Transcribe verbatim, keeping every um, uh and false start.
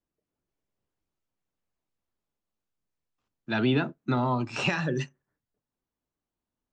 ¿La vida? No, ¿qué habla?